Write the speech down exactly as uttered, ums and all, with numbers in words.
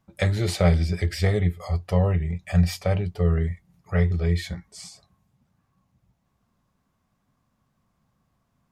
Exercises executive authority and statutory regulations.